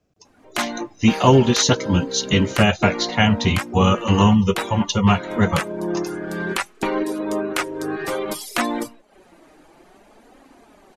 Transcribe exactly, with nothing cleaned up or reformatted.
The oldest settlements in Fairfax County were along the Potomac River.